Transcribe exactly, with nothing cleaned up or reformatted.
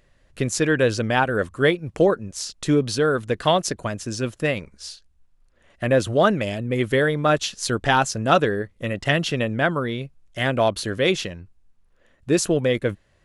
considered as a matter of great importance to observe the consequences of things. And as one man may very much surpass another in attention and memory and observation, this will make a